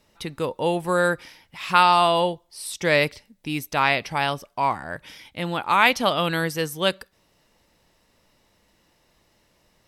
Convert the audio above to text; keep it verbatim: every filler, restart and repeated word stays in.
to go over how strict these diet trials are. And what I tell owners is, look,